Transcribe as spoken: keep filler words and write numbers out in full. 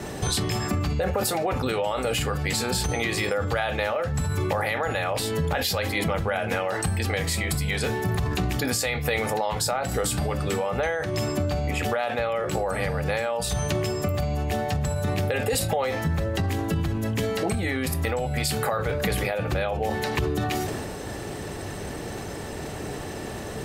Then put some wood glue on those short pieces and use either a brad nailer or hammer nails. I just like to use my brad nailer, it gives me an excuse to use it. Do the same thing with the long side, throw some wood glue on there, use your brad nailer or hammer nails. Then at this point, we used an old piece of carpet because we had it available.